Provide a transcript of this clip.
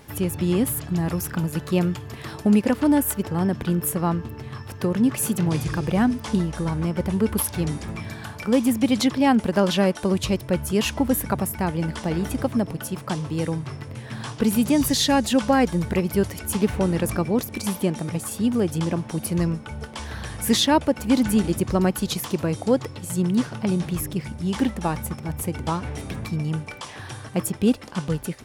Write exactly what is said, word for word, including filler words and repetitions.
С эс би эс на русском языке. У микрофона Светлана Принцева. Вторник, седьмое декабря, и главное в этом выпуске. Глэдис Береджиклян продолжает получать поддержку высокопоставленных политиков на пути в Канберру. Президент США Джо Байден проведет телефонный разговор с президентом России Владимиром Путиным. США подтвердили дипломатический бойкот зимних Олимпийских игр двадцать двадцать два в Пекине. А теперь об этих